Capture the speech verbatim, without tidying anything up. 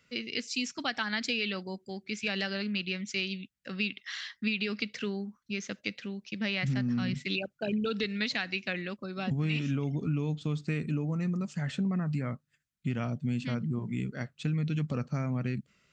इ इस चीज़ को बताना चाहिए लोगों को किसी अलग-अलग मीडियम से वी वीडियो के थ्रू, ये सब के थ्रू कि भाई ऐसा था हुँ। इसलिए अब कर लो दिन में शादी कर लो कोई बात नहीं। वही लोग लोग सोचते लोगों ने मतलब फैशन बना दिया कि रात में ही हुँ, शादी हुँ, होगी। एक्चुअल में तो जो प्रथा हमारे